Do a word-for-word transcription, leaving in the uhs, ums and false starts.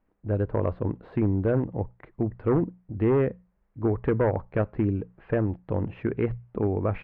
där det talas om synden och otron, det går tillbaka till femton tjugoett och vers